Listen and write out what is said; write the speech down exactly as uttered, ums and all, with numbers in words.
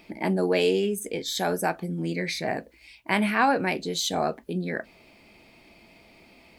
and the ways it shows up in leadership and how it might just show up in your